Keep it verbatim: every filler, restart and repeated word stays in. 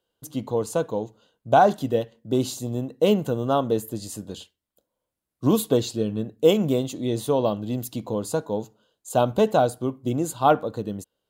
Rimski-Korsakov belki de beşlinin en tanınan bestecisidir. Rus beşlerinin en genç üyesi olan Rimski-Korsakov, Sankt Petersburg Deniz Harp Akademisi